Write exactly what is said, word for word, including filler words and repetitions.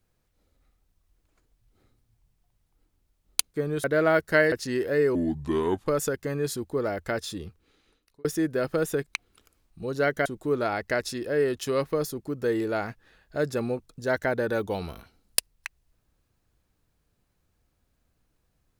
Aɖe la kae tsi eye wòde eƒe sekɔndri sukulu le Akatsi. Kosi de eƒe sek modzaka sukulu le Akatsi eye tso eƒe sukudeyi la, edze modzaka ɖeɖe gɔme.